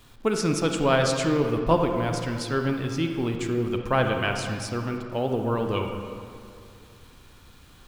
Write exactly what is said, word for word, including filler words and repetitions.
What is in such wise true of the public master and servant is equally true of the private master and servant all the world over.